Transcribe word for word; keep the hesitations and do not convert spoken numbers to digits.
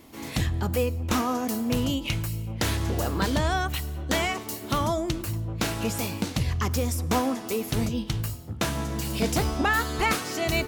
A big part of me. When my love left home, he said, I just wanna be free. He took my passion, he